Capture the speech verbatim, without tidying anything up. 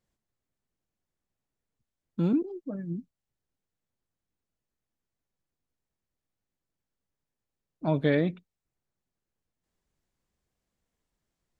Mm, bueno. Ok.